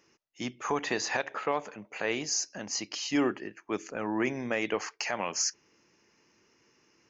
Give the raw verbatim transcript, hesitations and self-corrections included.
He put his headcloth in place and secured it with a ring made of camel's skin.